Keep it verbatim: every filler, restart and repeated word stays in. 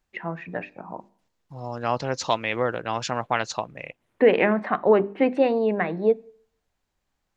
超市的时候。哦，然后它是草莓味儿的，然后上面画着草莓。对，然后草我最建议买椰